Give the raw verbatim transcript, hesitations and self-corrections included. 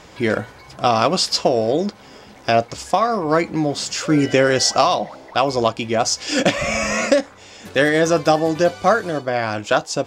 here. Uh, I was told that at the far rightmost tree there is... Oh, that was a lucky guess. There is a double dip partner badge. That's a